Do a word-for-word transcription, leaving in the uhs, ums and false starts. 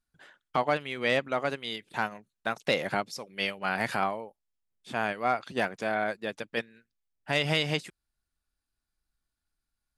เขาก็จะมีเว็บแล้วก็จะมีทางนักเตะครับส่งเมลมาให้เขาใช่ว่าอยากจะอยากจะเป็นให้ให้ให้